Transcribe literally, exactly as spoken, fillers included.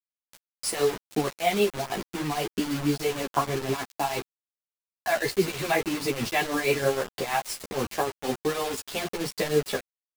So for anyone who might be using a carbon monoxide, or excuse me, who might be using a generator, gas, or charcoal grills, camping stoves, or